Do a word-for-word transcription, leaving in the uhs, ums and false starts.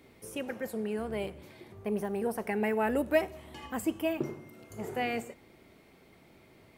Siempre he presumido de, de mis amigos acá en Valle de Guadalupe, así que este es